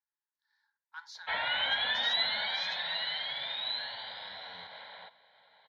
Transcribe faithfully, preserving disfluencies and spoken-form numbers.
And so